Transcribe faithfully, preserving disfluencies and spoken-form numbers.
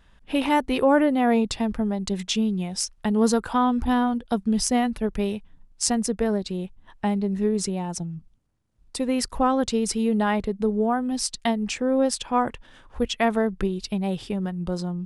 He had the ordinary temperament of genius, and was a compound of misanthropy, sensibility, and enthusiasm. To these qualities he united the warmest and truest heart which ever beat in a human bosom.